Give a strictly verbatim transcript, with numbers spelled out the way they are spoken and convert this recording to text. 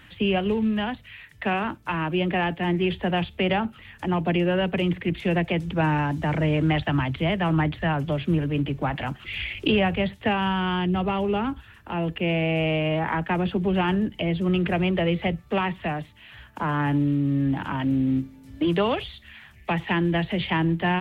i alumnes que havien quedat en llista d'espera en el període de preinscripció d'aquest darrer mes de maig, eh, del maig del dos mil vint-i-quatre. I aquesta nova aula el que acaba suposant és un increment de disset places en, en I dos, passant de seixanta